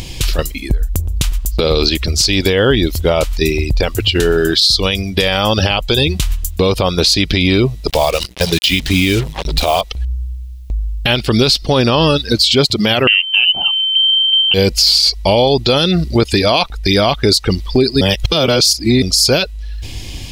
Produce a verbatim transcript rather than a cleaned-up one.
from either. So as you can see there, you've got the temperature swing down happening, both on the C P U, the bottom, and the G P U on the top. And from this point on, it's just a matter of it's all done with the A U C. The A U C is completely set.